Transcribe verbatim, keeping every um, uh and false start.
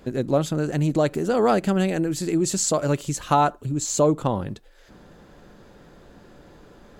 at lunchtime, and he'd like, is that all right? Come and hang out. And it was just, it was just so, like his heart, he was so kind.